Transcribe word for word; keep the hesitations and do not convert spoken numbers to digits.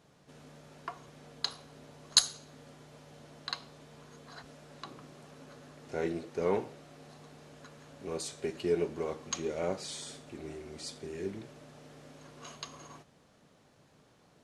Tá aí então nosso pequeno bloco de aço, que nem um espelho.